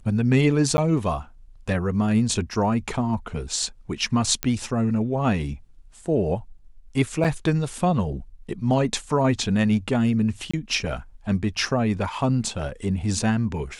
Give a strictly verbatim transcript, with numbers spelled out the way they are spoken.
When the meal is over, there remains a dry carcass which must be thrown away, for, if left in the funnel, it might frighten any game in future and betray the hunter in his ambush.